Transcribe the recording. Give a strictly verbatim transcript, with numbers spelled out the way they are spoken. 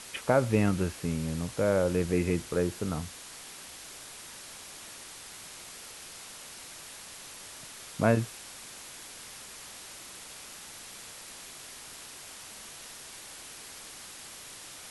ficar vendo, assim. Eu nunca levei jeito pra isso, não. Mas,